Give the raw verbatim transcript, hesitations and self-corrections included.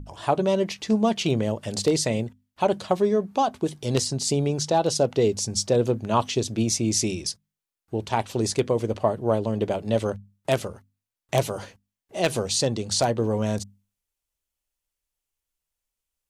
how to manage too much email and stay sane, how to cover your butt with innocent-seeming status updates instead of obnoxious B C Cs. We'll tactfully skip over the part where I learned about never, ever, ever, ever sending cyber romance